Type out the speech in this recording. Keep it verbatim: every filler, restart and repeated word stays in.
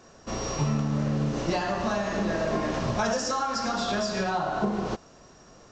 Yeah, we're playing. Yeah, yeah. Alright, this song is called Stress You Out.